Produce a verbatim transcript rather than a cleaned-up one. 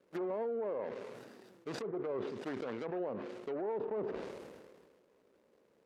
Your own world. Let's look at those three things. Number one, the world's perfect.